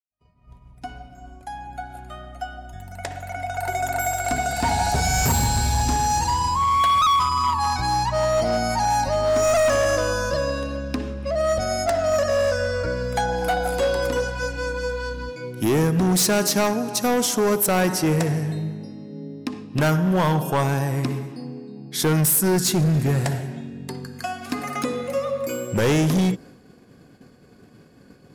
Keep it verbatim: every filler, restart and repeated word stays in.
夜幕下悄悄说再见，难忘怀生死情缘，每一